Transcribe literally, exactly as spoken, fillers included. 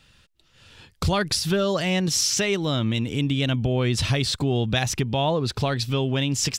Clarksville and Salem in Indiana boys high school basketball. It was Clarksville winning sixty